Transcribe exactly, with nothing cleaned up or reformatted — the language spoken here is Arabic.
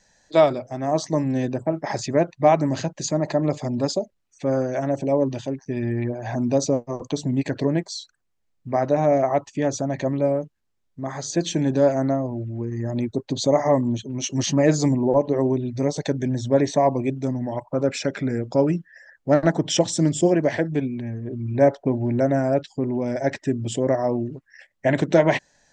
لا لا، انا اصلا دخلت حاسبات بعد ما خدت سنه كامله في هندسه. فانا في الاول دخلت هندسه قسم ميكاترونكس، بعدها قعدت فيها سنه كامله. ما حسيتش ان ده انا، ويعني كنت بصراحه مش مش مش مائز من الوضع، والدراسه كانت بالنسبه لي صعبه جدا ومعقده بشكل قوي. وانا كنت شخص من صغري بحب ال- اللابتوب، واللي انا ادخل واكتب بسرعه و... يعني كنت بحب